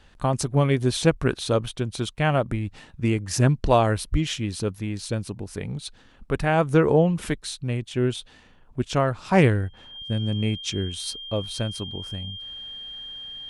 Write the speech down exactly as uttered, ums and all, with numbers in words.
Consequently, the separate substances cannot be the exemplar species of these sensible things, but have their own fixed natures, which are higher than the natures of sensible things.